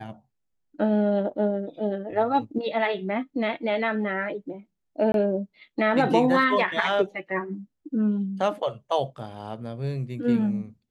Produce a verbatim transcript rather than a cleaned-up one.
ครับเออเออเอออืแล้วก็มมีอะไรอีกไหมแนะแนะนำน้าอีกไหมเออน้าแบบจริงๆถ้าว่างๆอยากช่วงเนี้ย หากิจกรรมอืมถ้าฝนตกอะครับนะพึ่งจริงอืม